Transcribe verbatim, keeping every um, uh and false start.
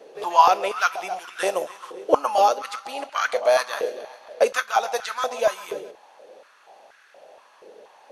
दुआ नहीं लगती मुर्दे नूं, वो नमाज विच पीन पा के बह जाए। इत्थे गल ते जमा दी आई है।